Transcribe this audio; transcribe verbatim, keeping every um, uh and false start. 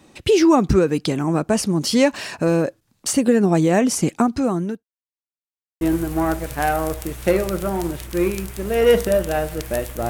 Puis joue un peu avec elle, hein, on va pas se mentir. Euh, Ségolène Royal, c'est un peu un autre. In the market house, his tail was on the street. The lady says as the fetch by